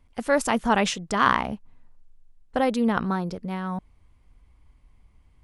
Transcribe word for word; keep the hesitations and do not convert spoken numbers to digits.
At first I thought I should die, but I do not mind it now.